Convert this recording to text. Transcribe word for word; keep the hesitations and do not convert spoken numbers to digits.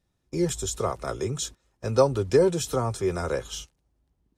Eerst de straat naar links en dan de derde straat weer naar rechts.